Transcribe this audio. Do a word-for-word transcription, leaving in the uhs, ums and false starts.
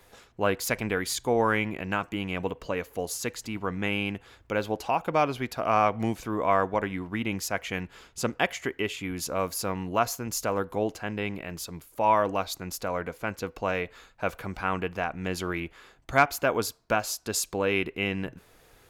like secondary scoring and not being able to play a full sixty remain. But as we'll talk about as we t- uh, move through our What Are You Reading section, some extra issues of some less than stellar goaltending and some far less than stellar defensive play have compounded that misery. Perhaps that was best displayed in